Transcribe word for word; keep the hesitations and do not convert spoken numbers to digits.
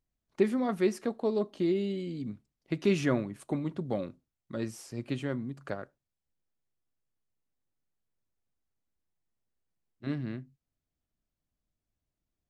Teve uma vez que eu coloquei requeijão e ficou muito bom, mas requeijão é muito caro. Uhum.